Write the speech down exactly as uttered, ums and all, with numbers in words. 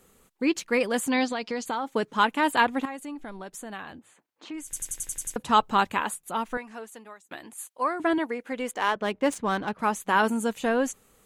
Reach great listeners like yourself with podcast advertising from Libsyn Ads. Choose top podcasts offering host endorsements, or run a reproduced ad like this one across thousands of shows